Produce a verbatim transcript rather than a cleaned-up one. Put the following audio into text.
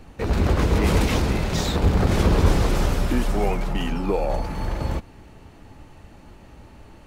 Let me finish this. It won't be long.